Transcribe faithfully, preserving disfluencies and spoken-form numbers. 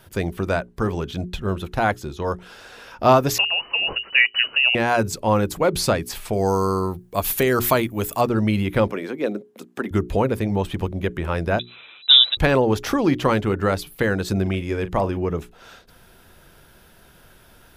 thing for that privilege in terms of taxes. Or uh, the ads on its websites for a fair fight with other media companies. Again, it's a pretty good point. I think most people can get behind that. If the panel was truly trying to address fairness in the media, they probably would have